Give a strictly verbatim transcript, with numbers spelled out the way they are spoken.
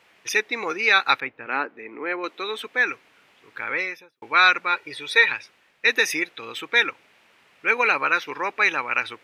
El séptimo día afeitará de nuevo todo su pelo, su cabeza, su barba y sus cejas, es decir, todo su pelo. Luego lavará su ropa y lavará su